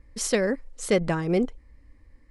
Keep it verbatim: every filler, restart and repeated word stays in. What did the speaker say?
"Sir," said Diamond.